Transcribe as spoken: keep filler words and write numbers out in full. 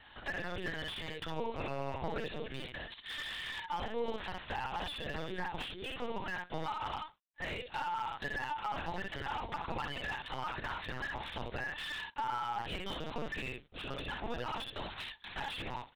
že je to horizónny test. Alebo sa stáva, že rovina už nikomu nepomáha. Hej, a teda, ale hovorí teda opakovane vracala k násilnej osobe a jednoducho, keď rovina povedala, že to stačilo,